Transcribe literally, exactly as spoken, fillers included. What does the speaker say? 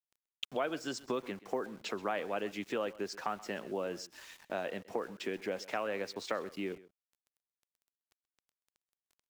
Why was this book important to write? Why did you feel like this content was uh, important to address? Callie, I guess we'll start with you.